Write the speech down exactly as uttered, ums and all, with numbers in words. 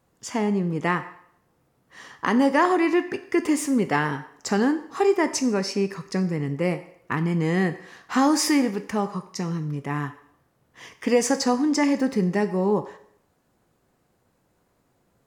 사연입니다. 아내가 허리를 삐끗했습니다. 저는 허리 다친 것이 걱정되는데 아내는 하우스 일부터 걱정합니다. 그래서 저 혼자 해도 된다고